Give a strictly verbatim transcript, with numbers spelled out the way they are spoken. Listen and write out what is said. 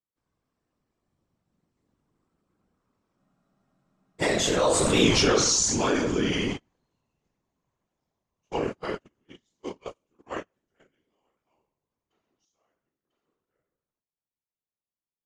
Angels lead just slightly twenty-five degrees to the left or right, depending on how